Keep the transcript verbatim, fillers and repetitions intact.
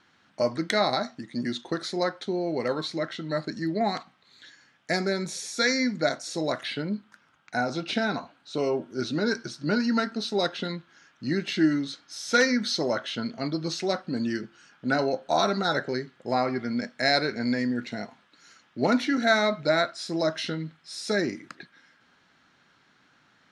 of the guy. You can use quick select tool, whatever selection method you want, and then save that selection as a channel. So as minute, as the minute you make the selection, you choose Save Selection under the Select menu, and that will automatically allow you to add it and name your channel. Once you have that selection saved,